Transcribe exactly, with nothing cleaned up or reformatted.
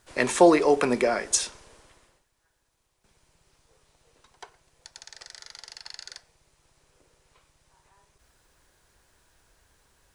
and fully open the guides.